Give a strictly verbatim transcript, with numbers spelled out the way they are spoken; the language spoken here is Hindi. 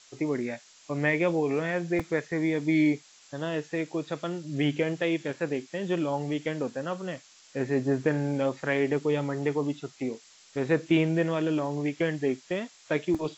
बहुत ही बढ़िया है। और मैं क्या बोल रहा हूँ यार, देख वैसे भी अभी है ना, ऐसे कुछ अपन वीकेंड टाइप ऐसे देखते हैं, जो लॉन्ग वीकेंड होते हैं ना अपने, ऐसे जिस दिन फ्राइडे को या मंडे को भी छुट्टी हो, वैसे तीन दिन वाले लॉन्ग वीकेंड देखते हैं, ताकि उस